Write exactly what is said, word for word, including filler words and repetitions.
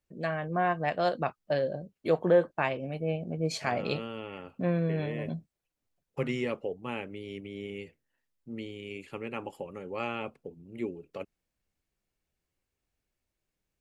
นานมากแล้วก็แบบเออยกเลิกไปไม่ได้ไม่ได้ใช้อ่าอืโอเคมพอดีอะผมอะมีมีมีคำแนะนำมาขอหน่อยว่าผมอยู่ตอน